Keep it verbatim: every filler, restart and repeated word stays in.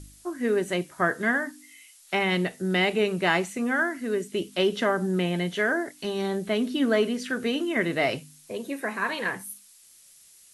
who is a partner, and Megan Geisinger, who is the H R manager. And thank you, ladies, for being here today. Thank you for having us.